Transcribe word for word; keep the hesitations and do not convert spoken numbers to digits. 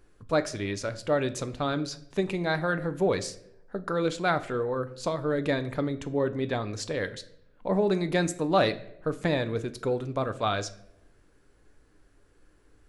perplexities, I started sometimes thinking I heard her voice, her girlish laughter, or saw her again coming toward me down the stairs, or holding against the light her fan with its golden butterflies.